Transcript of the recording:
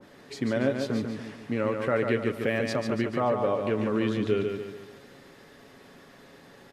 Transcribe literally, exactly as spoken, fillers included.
sixty minutes and, you know, try to give the fans something to be proud about, give them a reason to